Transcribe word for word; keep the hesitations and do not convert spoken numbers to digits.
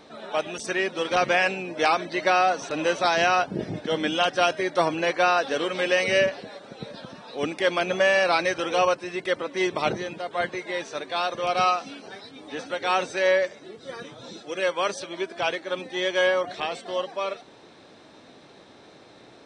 पद्मश्री दुर्गाबेन व्याम जी का संदेश आया जो मिलना चाहती, तो हमने कहा जरूर मिलेंगे। उनके मन में रानी दुर्गावती जी के प्रति भारतीय जनता पार्टी के सरकार द्वारा जिस प्रकार से पूरे वर्ष विविध कार्यक्रम किए गए और खास तौर पर